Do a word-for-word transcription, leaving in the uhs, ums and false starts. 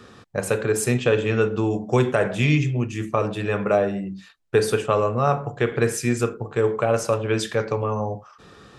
essa crescente agenda do coitadismo, de, fala- de lembrar aí pessoas falando, ah, porque precisa, porque o cara só às vezes quer tomar um,